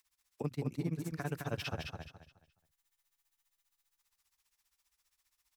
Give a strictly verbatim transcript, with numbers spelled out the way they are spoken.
Und in ihm ist keine Falschheit.